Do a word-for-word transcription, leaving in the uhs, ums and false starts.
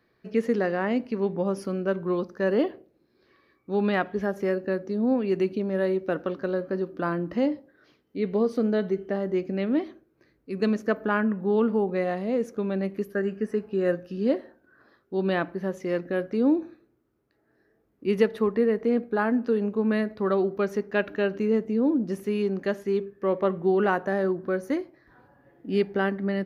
तरीके से लगाएं कि वो बहुत सुंदर ग्रोथ करे, वो मैं आपके साथ शेयर करती हूँ। ये देखिए मेरा ये पर्पल कलर का जो प्लांट है ये बहुत सुंदर दिखता है देखने में, एकदम इसका प्लांट गोल हो गया है। इसको मैंने किस तरीके से केयर की है वो मैं आपके साथ शेयर करती हूँ। ये जब छोटे रहते हैं प्लांट तो इनको मैं थोड़ा ऊपर से कट करती रहती हूँ जिससे इनका शेप प्रॉपर गोल आता है ऊपर से। ये प्लांट मैंने